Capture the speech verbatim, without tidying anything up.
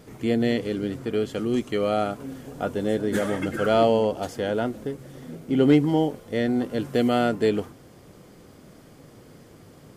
tiene el Ministerio de Salud y que va a tener, digamos, mejorado hacia adelante. Y lo mismo en el tema de los